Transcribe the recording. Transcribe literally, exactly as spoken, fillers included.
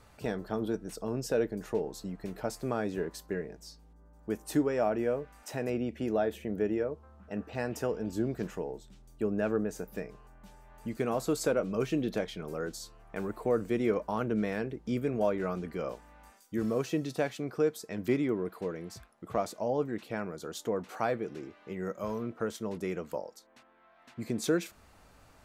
Cam comes with its own set of controls so you can customize your experience. With two-way audio, ten eighty p live stream video, and pan, tilt, and zoom controls, you'll never miss a thing. You can also set up motion detection alerts and record video on demand even while you're on the go. Your motion detection clips and video recordings across all of your cameras are stored privately in your own personal data vault. You can search